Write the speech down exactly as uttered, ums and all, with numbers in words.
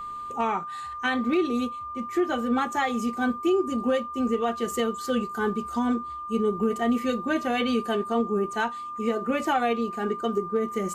are. And really, the truth of the matter is, you can think the great things about yourself so you can become, you know, great. And if you're great already, you can become greater. If you're greater already, you can become the greatest.